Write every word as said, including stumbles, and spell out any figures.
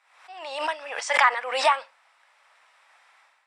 พรุ่งนี้มันมาอยู่ราชการนะรู้หรือยัง